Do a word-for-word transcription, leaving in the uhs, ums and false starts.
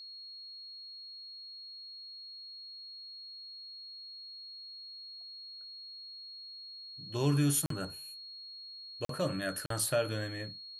Doğru diyorsun da bakalım ya transfer dönemi.